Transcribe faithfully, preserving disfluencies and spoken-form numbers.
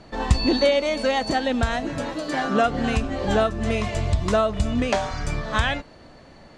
You ladies, where I tell the man, love me, love me, love me. And